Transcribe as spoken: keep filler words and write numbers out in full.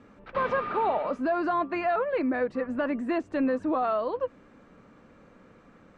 But of course, those aren't the only motives that exist in this world.